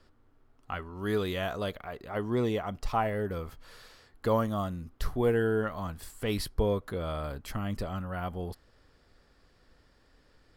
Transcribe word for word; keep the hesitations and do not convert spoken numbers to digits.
I really, like, I, I really, I'm tired of going on Twitter, on Facebook, uh, trying to unravel